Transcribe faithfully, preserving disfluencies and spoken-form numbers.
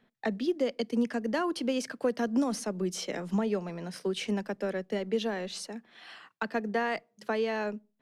Обида — это не когда у тебя есть какое-то одно событие, в моем именно случае, на которое ты обижаешься, а когда твоя